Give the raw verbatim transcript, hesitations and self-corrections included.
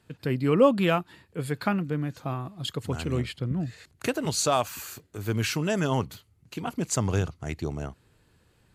את האידיאולוגיה, וכאן באמת ההשקפות שלו השתנו. קטע נוסף ומשונה מאוד, כמעט מצמרר, הייתי אומר.